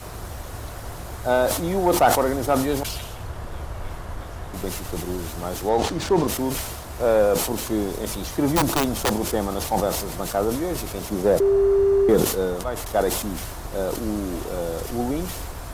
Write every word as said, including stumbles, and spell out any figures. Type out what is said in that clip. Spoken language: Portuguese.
Uh, e o ataque organizado de hoje, o Benfica Bruges mais logo, e sobretudo, uh, porque, enfim, escrevi um bocadinho sobre o tema nas conversas de bancada de hoje, e quem quiser ver, uh, vai ficar aqui uh, o, uh, o link.